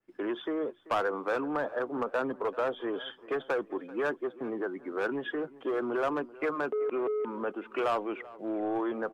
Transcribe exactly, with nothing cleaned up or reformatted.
κρίση, παρεμβαίνουμε, έχουμε κάνει προτάσεις και στα Υπουργεία και στην ίδια την κυβέρνηση και μιλάμε και με, με τους κλάδους που είναι